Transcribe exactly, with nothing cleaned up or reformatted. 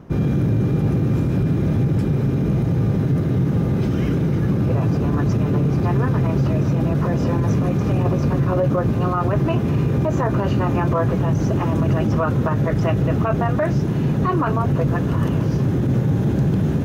Working along with me. It's our pleasure to have you on board with us, and we'd like to welcome back our Executive Club members and one more frequent flyers.